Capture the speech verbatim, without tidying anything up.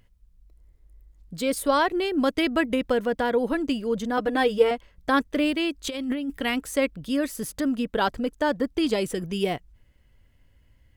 जे सोआर ने मते बड्डे पर्वतारोहण दी योजना बनाई ऐ, तां त्रह्‌रेरे चेनरिंग क्रैंकसेट गियर सिस्टम गी प्राथमिकता दित्ती जाई सकदी ऐ।